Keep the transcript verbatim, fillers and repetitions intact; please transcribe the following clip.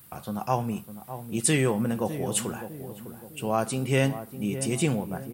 啊中的奥秘，以至于我们能够活出来。主啊，今天你洁净我们，